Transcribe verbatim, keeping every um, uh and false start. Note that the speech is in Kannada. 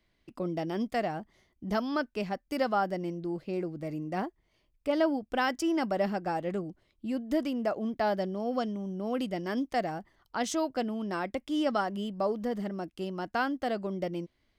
ಕೊಂಡ ನಂತರ ಧಮ್ಮಕ್ಕೆ ಹತ್ತಿರವಾದನೆಂದು ಹೇಳುವುದರಿಂದ ಕೆಲವು ಪ್ರಾಚೀನ ಬರಹಗಾರರು ಯುದ್ಧದಿಂದ ಉಂಟಾದ ನೋವನ್ನು ನೋಡಿದ ನಂತರ ಅಶೋಕನು ನಾಟಕೀಯವಾಗಿ ಬೌದ್ಧಧರ್ಮಕ್ಕೆ ಮತಾಂತರಗೊಂಡನೆಂದು